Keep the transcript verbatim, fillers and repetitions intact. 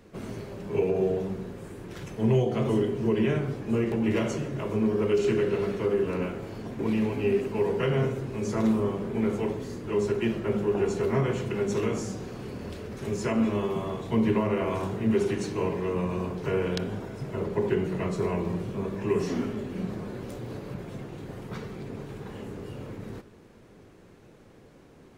O, o nouă categorie, noi obligații, având în vedere și reglementările Uniunii Europene, înseamnă un efort deosebit pentru gestionare și, bineînțeles, înseamnă continuarea investițiilor pe aeroportul internațional Cluj.